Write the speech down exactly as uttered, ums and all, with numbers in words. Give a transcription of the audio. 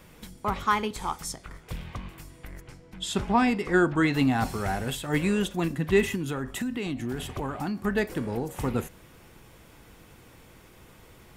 or highly toxic. Supplied air-breathing apparatus are used when conditions are too dangerous or unpredictable for the